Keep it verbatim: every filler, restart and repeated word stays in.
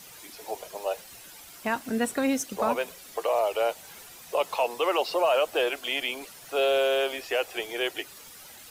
de som kommer gjennom der. Ja, men det skal vi huske på. Vi, for da er det, da kan det vel også være at dere blir ringt uh, hvis jeg trenger øyeblikk.